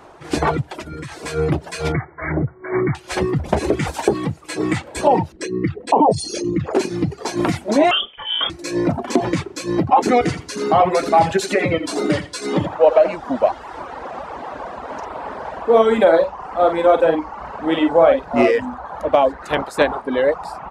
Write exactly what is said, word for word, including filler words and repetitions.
Oh, oh. I'm good. I'm good. I'm just getting into it. What about you, Cuba? Well, you know, I mean, I don't really write um, yeah. about ten percent of the lyrics.